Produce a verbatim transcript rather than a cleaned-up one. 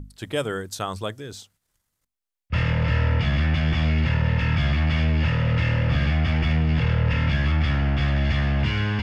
Together it sounds like this.